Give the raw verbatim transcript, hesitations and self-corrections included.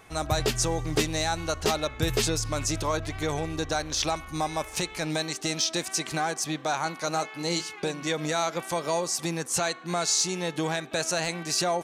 Beigezogen wie Neandertaler Bitches. Man sieht räudige Hunde deine Schlampenmama ficken. Wenn ich den Stift sie knallst wie bei Handgranaten. Ich bin dir um Jahre voraus wie ne Zeitmaschine. Du Hemd, besser häng dich auf.